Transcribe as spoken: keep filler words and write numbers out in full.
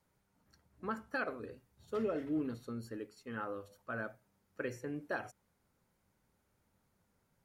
Más tarde, solo algunos son seleccionados para presentarse.